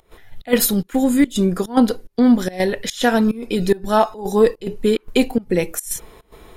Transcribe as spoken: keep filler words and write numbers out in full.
Elles sont pourvues d'une grande ombrelle charnue et de bras oraux épais et complexes.